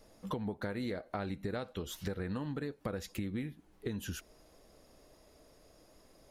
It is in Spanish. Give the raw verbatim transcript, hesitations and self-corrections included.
convocaría a literatos de renombre para escribir en sus